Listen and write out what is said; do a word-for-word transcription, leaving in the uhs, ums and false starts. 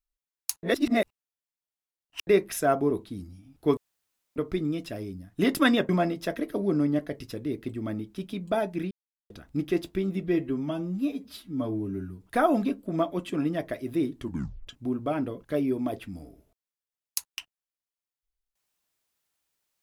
Adek sa aboro okinyi. Koth piny ng'ich ahinya. Liet manie jumani chakre kawuono nyaka tich adek e jumani kik ibagri nikech piny dhi bedo mang'ich mawuololo. Ka onge kuma ochuno ni nyaka idhi to bul bando ka iyo mach mo.